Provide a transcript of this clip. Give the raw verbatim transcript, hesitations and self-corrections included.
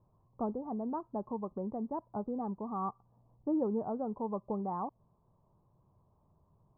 còn tiến hành đánh bắt tại khu vực biển tranh chấp ở phía nam của họ, ví dụ như ở gần khu vực quần đảo